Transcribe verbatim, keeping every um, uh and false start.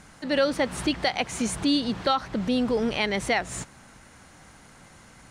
Bureau Estatística existe e torta bingo um N S S.